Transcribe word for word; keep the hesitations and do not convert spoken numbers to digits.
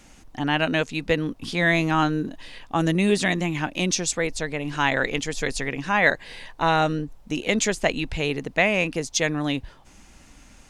And I don't know if you've been hearing on on the news or anything how interest rates are getting higher. Interest rates are getting higher. Um, the interest that you pay to the bank is generally